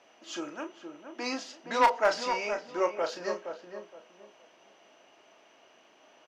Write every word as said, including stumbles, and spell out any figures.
Biz bürokrasiyi, bürokrasinin